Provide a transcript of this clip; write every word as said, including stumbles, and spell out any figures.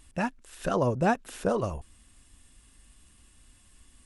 That fellow, that fellow.